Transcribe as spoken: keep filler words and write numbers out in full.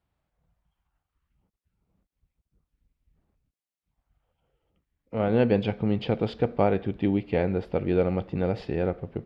Ma noi abbiamo già cominciato a scappare tutti i weekend, a star via dalla mattina alla sera, proprio